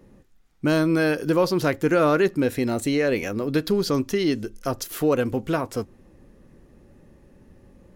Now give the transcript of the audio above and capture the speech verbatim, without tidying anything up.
Men det var som sagt rörigt med finansieringen och det tog sån tid att få den på plats.